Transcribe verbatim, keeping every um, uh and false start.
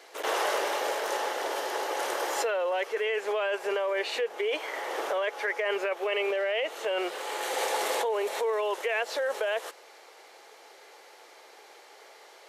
So, like it is, was, and always should be, electric ends up winning the race and pulling poor old Gasser back